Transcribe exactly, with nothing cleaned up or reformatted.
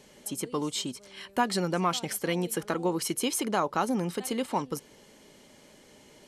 хотите получить. Также на домашних страницах торговых сетей всегда указан инфотелефон.